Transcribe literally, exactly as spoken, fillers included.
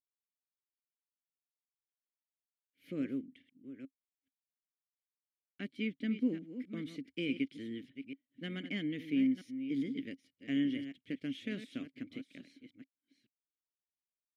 Förord. Att ge ut en bok om sitt eget liv när man ännu finns i livet är en rätt pretentiös sak kan tyckas.